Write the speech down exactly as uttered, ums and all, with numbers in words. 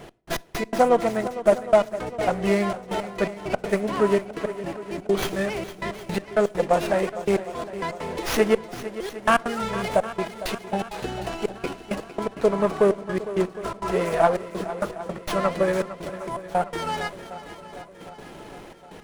Y es algo que me encanta también. Tengo un proyecto de Busnes, y lo que pasa es que se lleva tanta ficción que en este momento no me puedo vivir de a veces una persona puede ver una persona